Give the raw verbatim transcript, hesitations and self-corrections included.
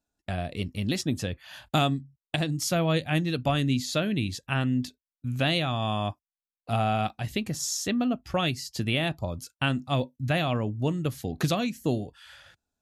uh, in in listening to. Um, and so I, I ended up buying these Sonys, and they are, uh, I think, a similar price to the AirPods, and oh, they are a wonderful. Because I thought